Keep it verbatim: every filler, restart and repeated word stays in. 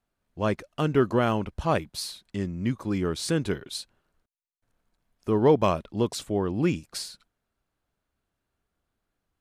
like underground pipes in nuclear centers. The robot looks for leaks.